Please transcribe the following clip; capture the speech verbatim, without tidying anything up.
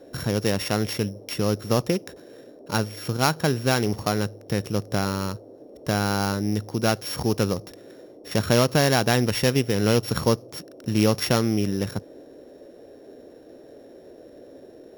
חיות הישן של ג'ו אקזוטיק, אז רק על זה אני מוכן לתת לו את הנקודת זכות הזאת. שהחיות האלה עדיין בשבי והן לא צריכות להיות שם מלכתחילה.